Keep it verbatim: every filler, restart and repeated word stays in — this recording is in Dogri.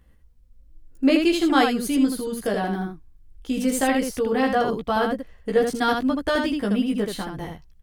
में किश मायूसी मसूस करा ना आं की जे साढ़े स्टोरै दा उत्पाद रचनात्मकता दी कमी गी दर्शांदा ऐ।